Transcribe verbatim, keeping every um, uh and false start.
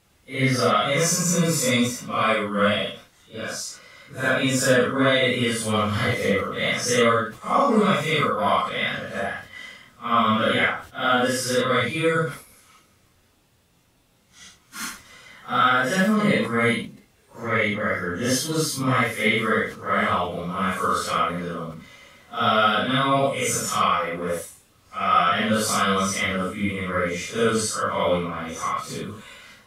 is uh, Innocence and Instinct by Red. Yes. With that being said, Red is one of my favorite bands. They are probably my favorite rock band at that. Um, but yeah, uh, this is it right here. Uh, definitely a great, great record. This was my favorite Red album when I first got into them. Uh, now it's a tie with uh, End of Silence and End of Beauty and Rage. Those are probably my top two.